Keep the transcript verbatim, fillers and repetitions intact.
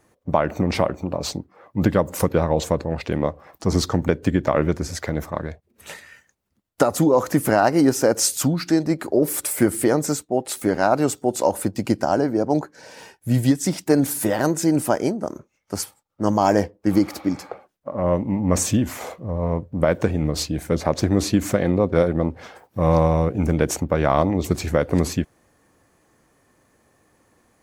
walten und schalten lassen. Und ich glaube, vor der Herausforderung stehen wir. Dass es komplett digital wird, das ist keine Frage. Dazu auch die Frage, ihr seid zuständig oft für Fernsehspots, für Radiospots, auch für digitale Werbung. Wie wird sich denn Fernsehen verändern, das normale Bewegtbild? Äh, massiv, äh, weiterhin massiv. Es hat sich massiv verändert, ja, ich meine, äh, in den letzten paar Jahren, und es wird sich weiter massiv